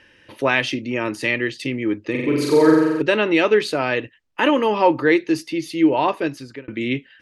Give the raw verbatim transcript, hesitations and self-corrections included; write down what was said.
flashy Deion Sanders team you would think would score. But then on the other side, I don't know how great this T C U offense is going to be.